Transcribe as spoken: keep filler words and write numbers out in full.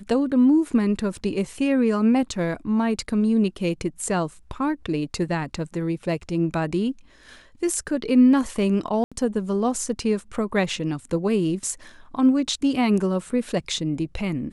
though the movement of the ethereal matter might communicate itself partly to that of the reflecting body, this could in nothing alter the velocity of progression of the waves on which the angle of reflection depends.